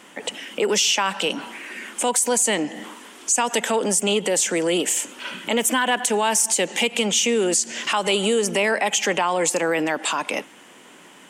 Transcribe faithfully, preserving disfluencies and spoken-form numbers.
It was shocking. Folks, listen, South Dakotans need this relief. And it's not up to us to pick and choose how they use their extra dollars that are in their pocket.